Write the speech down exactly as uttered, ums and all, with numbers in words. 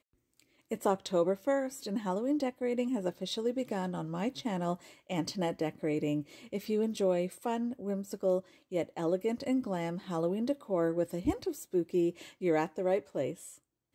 It's October first and Halloween decorating has officially begun on my channel, Antoinette Decorating. If you enjoy fun, whimsical, yet elegant and glam Halloween decor with a hint of spooky, you're at the right place.